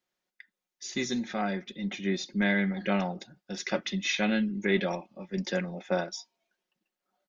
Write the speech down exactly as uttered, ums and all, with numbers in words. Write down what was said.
Season five introduced Mary McDonnell as Captain Shannon Radar of Internal Affairs.